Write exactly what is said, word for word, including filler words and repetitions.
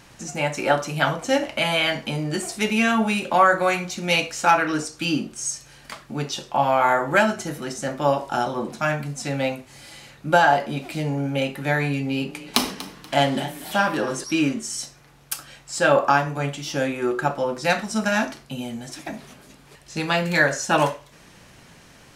This is Nancy L T Hamilton, and in this video we are going to make solderless beads, which are relatively simple, a little time consuming, but you can make very unique and fabulous beads. So I'm going to show you a couple examples of that in a second. So you might hear a subtle